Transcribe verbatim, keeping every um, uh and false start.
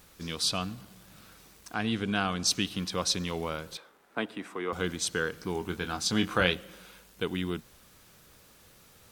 in your Son, and even now in speaking to us in your word. Thank you for your Holy Spirit, Lord, within us. And we pray that we would